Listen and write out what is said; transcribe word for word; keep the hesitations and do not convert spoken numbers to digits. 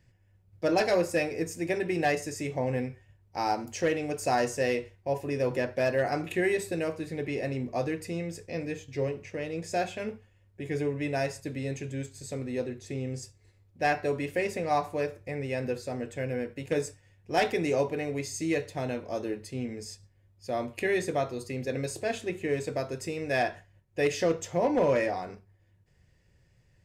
But like I was saying, it's going to be nice to see Honan um, training with Saisei. Hopefully they'll get better. I'm curious to know if there's going to be any other teams in this joint training session, because it would be nice to be introduced to some of the other teams that they'll be facing off with in the end of summer tournament, because like in the opening, we see a ton of other teams. So I'm curious about those teams, and I'm especially curious about the team that they showed Tomoe on.